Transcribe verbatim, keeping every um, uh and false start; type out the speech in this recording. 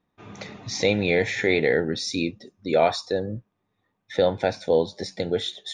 The same year, Schrader received the Austin Film Festival's Distinguished Spirit Award.